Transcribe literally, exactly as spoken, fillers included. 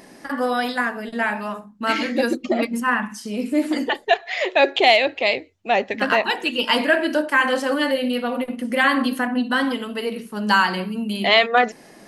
lago, il lago, il lago, ma proprio senza Ok. pensarci. Ok, ok. Vai, tocca No, a a te. parte che hai proprio toccato, cioè una delle mie paure più grandi, farmi il bagno e non vedere il fondale, Eh, quindi immagino.